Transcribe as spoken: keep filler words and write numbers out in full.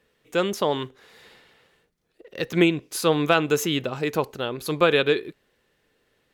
En sån, ett mynt som vände sida i Tottenham som började